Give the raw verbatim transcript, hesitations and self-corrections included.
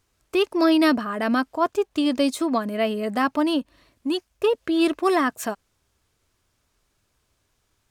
प्रत्येक महिना भाडामा कति तिर्दैछु भनेर हेर्दा पनि निकै पिर पो लाग्छ।